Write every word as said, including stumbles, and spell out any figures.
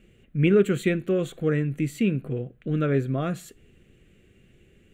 mil ochocientos cuarenta y cinco, una vez más,